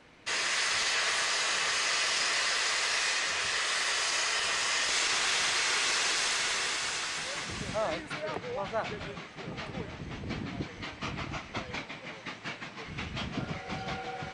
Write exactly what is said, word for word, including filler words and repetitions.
二，往上。